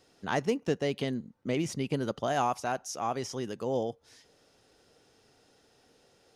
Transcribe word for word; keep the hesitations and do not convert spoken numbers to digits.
And I think that they can maybe sneak into the playoffs. That's obviously the goal.